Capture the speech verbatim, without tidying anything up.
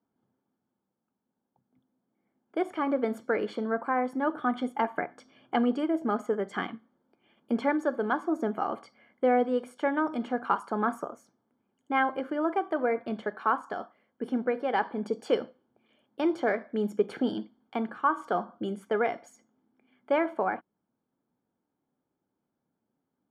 This kind of inspiration requires no conscious effort, and we do this most of the time. In terms of the muscles involved, there are the external intercostal muscles. Now, if we look at the word intercostal, we can break it up into two. Inter means between, and costal means the ribs. Therefore,